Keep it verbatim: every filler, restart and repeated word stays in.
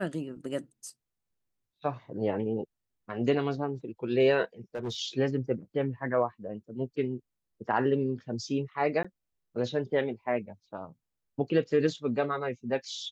رغيف بجد. صح، يعني عندنا مثلا في الكلية أنت مش لازم تبقى بتعمل حاجة واحدة، أنت ممكن تتعلم خمسين حاجة علشان تعمل حاجة. فممكن اللي بتدرسه في الجامعة ما يفيدكش